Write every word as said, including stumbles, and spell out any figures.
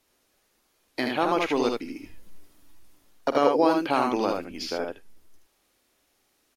"And how much will it be?" "About one pound eleven," he said.